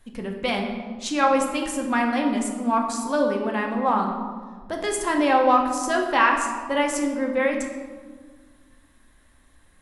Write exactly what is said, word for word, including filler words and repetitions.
It could have been. She always thinks of my lameness and walks slowly when I'm along. But this time they all walked so fast that I soon grew very t-